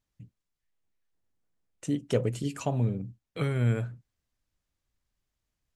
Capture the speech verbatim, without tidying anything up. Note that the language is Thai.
ที่เก็บไว้ที่ข้อมือเออ